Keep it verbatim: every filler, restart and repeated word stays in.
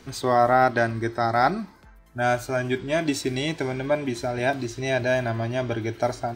suara dan getaran. Nah, selanjutnya di sini teman-teman bisa lihat di sini ada yang namanya bergetar saat